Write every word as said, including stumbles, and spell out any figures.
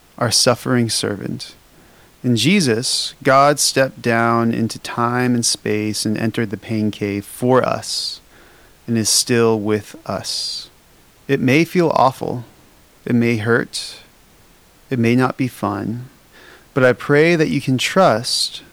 our suffering servant. In Jesus, God stepped down into time and space and entered the pain cave for us and is still with us. It may feel awful. It may hurt. It may not be fun. But I pray that you can trust